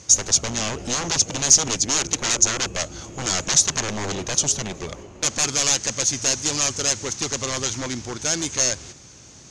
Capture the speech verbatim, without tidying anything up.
L'estat espanyol hi ha un dels primers híbrids bioarticulats a Europa, una aposta per la mobilitat sostenible. A part de la capacitat, hi ha una altra qüestió que per nosaltres és molt important i que